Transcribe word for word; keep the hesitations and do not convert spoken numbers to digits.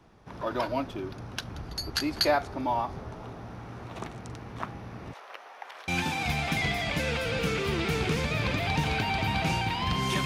or don't want to. But these caps come off.